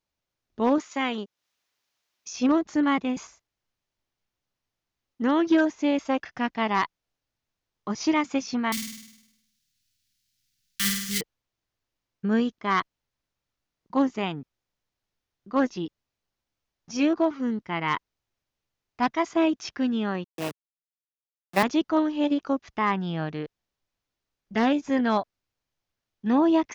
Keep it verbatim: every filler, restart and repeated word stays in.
防災。下妻です。農業政策課からお知らせします。むいか午前ごじじゅうごふんから高西地区においてラジコンヘリコプターによる大豆の農薬